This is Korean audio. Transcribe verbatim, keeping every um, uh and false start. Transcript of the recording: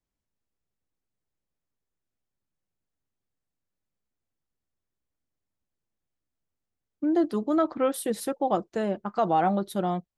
근데 누구나 그럴 수 있을 것 같아. 아까 말한 것처럼